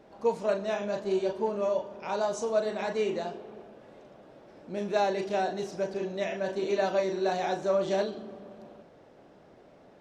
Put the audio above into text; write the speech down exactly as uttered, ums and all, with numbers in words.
كفر النعمة يكون على صور عديدة، من ذلك نسبة النعمة إلى غير الله عز وجل،